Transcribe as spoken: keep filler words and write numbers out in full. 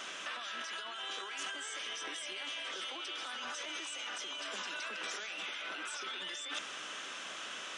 Fund to go up three percent this year before declining ten percent in twenty twenty-three. It's tipping decision.